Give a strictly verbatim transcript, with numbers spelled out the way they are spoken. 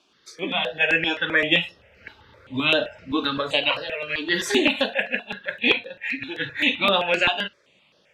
Gue gak, gak ada niatan main jazz. Gue gue gampang sadarnya kalau main jazz. Gue gak mau sadar.